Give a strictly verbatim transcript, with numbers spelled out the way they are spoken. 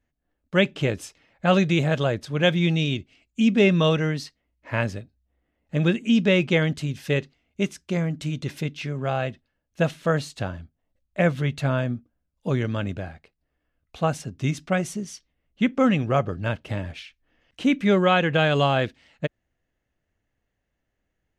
Brake kits, L E D headlights, whatever you need, eBay Motors has it. And with eBay Guaranteed Fit, it's guaranteed to fit your ride the first time, every time, or your money back. Plus, at these prices, you're burning rubber, not cash. Keep your ride or die alive